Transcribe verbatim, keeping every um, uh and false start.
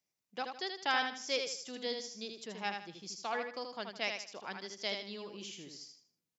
Doctor Tan said students need to have the historical context to understand new issues.